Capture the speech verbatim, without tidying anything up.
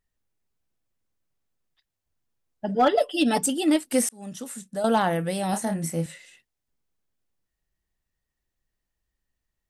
طب بقول لك ايه، ما تيجي نفكس ونشوف دولة عربية مثلا نسافر.